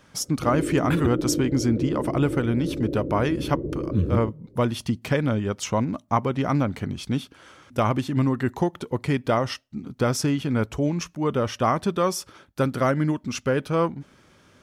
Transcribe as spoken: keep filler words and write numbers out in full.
ersten drei, vier angehört, deswegen sind die auf alle Fälle nicht mit dabei. Ich habe, mhm. äh, weil ich die kenne jetzt schon, aber die anderen kenne ich nicht. Da habe ich immer nur geguckt, okay, da, da sehe ich in der Tonspur, da startet das, dann drei Minuten später